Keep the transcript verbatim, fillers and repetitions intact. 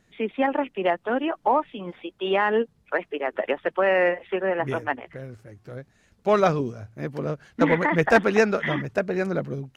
Sincitial respiratorio o sincitial respiratorio, se puede decir de las Bien, dos maneras. Perfecto, ¿eh? Por las dudas, ¿eh? Por la... No, me, me está peleando, no, me está peleando la productora.